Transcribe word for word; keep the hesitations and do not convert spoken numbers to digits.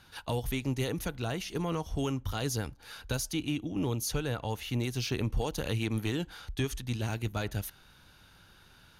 auch wegen der im Vergleich immer noch hohen Preise. Dass die E U nun Zölle auf chinesische Importe erheben will, dürfte die Lage weiter